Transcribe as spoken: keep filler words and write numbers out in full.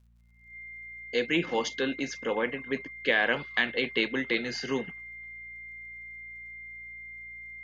Every hostel is provided with carom and a table tennis room.